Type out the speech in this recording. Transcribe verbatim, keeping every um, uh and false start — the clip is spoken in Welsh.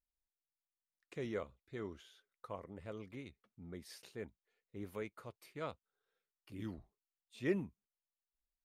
Caio piws cornhelgi maethlin ei foicotio. Giw, gin!